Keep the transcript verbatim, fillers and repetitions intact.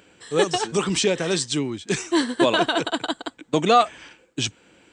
درك مشات علاش تزوج فوالا. دونك لا